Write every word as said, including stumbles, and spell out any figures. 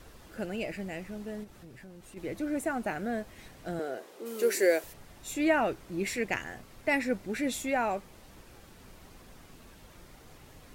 可能也是男生跟女生的区别，就是像咱们呃就是需要仪式感，但是不是需要